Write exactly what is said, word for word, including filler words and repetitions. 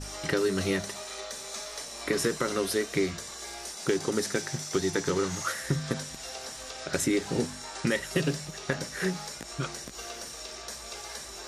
Cabrón, imagínate. Que sepa, no sé, que, que comes caca, pues sí está cabrón, ¿no? Así es como...